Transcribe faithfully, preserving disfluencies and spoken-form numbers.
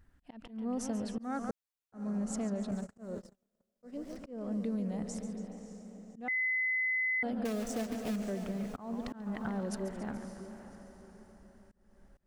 Captain Wilson was remarkable among the sailors on the coast for his skill in doing this. No one let go a second anchor during all the time that I was with him.